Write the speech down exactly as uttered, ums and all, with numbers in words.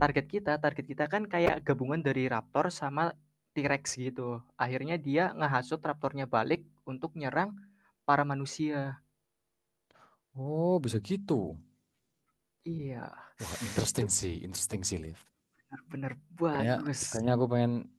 target kita, target kita kan kayak gabungan dari raptor sama T-Rex gitu. Akhirnya dia ngehasut raptornya balik untuk nyerang para manusia. Oh, bisa gitu. Iya. Wah, interesting sih, interesting sih, Liv. Benar-benar bagus. Kayaknya aku pengen